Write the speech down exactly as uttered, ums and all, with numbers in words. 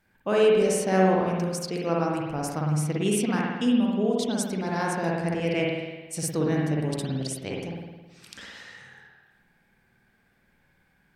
O A B S L-u, o industriji globalnih poslovnih servisima i mogućnostima razvoja karijere za studente Burch univerziteta.